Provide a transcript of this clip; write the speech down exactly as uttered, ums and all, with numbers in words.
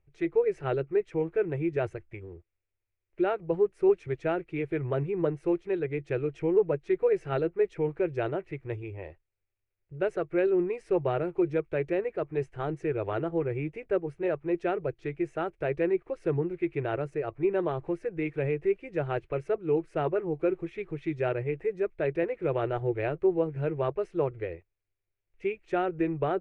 बच्चे को इस हालत में छोड़कर नहीं जा सकती हूँ। क्लार्क बहुत सोच विचार किए, फिर मन ही मन सोचने लगे, चलो छोड़ो, बच्चे को इस हालत में छोड़कर जाना ठीक नहीं है। दस अप्रैल उन्नीस सौ बारह को जब टाइटैनिक अपने स्थान से रवाना हो रही थी, तब उसने अपने चार बच्चे के साथ टाइटैनिक को समुद्र के किनारा से अपनी नम आंखों से देख रहे थे कि जहाज पर सब लोग साबर होकर खुशी खुशी जा रहे थे। जब टाइटैनिक रवाना हो गया तो वह घर वापस लौट गए। ठीक चार दिन बाद